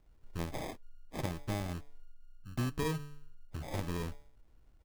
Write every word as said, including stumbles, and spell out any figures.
Has, has gone deeper and heavier